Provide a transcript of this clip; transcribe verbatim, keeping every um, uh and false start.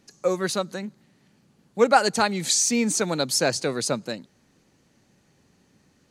over something? What about the time you've seen someone obsessed over something?